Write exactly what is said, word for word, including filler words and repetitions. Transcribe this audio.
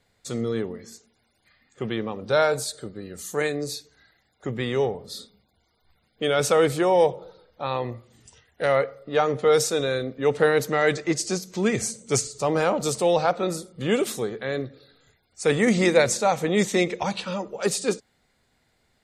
familiar with. Could be your mum and dad's, could be your friends, could be yours. You know, so if you're um, a young person and your parents' marriage, it's just bliss. Just somehow it just all happens beautifully. And so you hear that stuff and you think, I can't, it's just,